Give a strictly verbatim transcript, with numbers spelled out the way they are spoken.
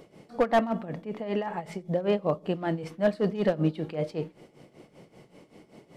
કોટામાં ભરતી થયેલા આશિષ દવે હોકીમાં નેશનલ સુધી રમી ચૂક્યા છે।